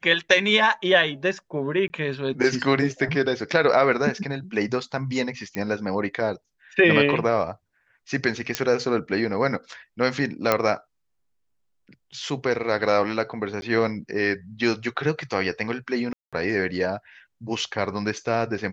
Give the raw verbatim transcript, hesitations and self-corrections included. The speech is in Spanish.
que él tenía y ahí descubrí que eso existía. Descubriste que era eso. Claro, ah, verdad, es que en el Play dos también existían las memory cards. No me Sí, acordaba. Sí, pensé que eso era solo el Play uno. Bueno, no, en fin, la verdad, súper agradable la conversación. Eh, yo, yo creo que todavía tengo el Play uno por ahí, debería buscar dónde está,